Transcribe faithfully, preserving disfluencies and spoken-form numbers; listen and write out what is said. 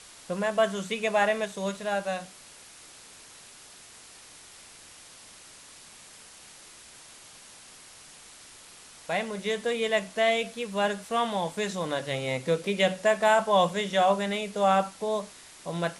तो मैं बस उसी के बारे में सोच रहा था। भाई मुझे तो ये लगता है कि वर्क फ्रॉम ऑफिस होना चाहिए, क्योंकि जब तक आप ऑफिस जाओगे नहीं तो आपको मतलब